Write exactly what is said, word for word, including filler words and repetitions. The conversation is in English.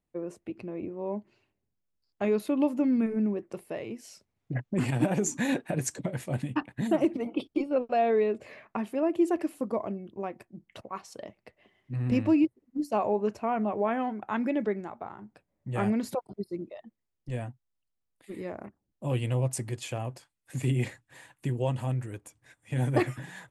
I will speak no evil. I also love the moon with the face. Yeah, that is that is quite funny. I think he's hilarious. I feel like he's like a forgotten like classic. People Mm, used to use that all the time. Like, why aren't I'm gonna bring that back. I'm yeah, gonna stop using it. yeah. But yeah. Oh, you know what's a good shout? The the one hundred. You know, the